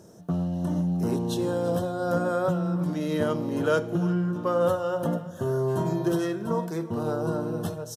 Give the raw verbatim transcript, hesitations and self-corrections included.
Échame a mí la culpa de lo que pasa.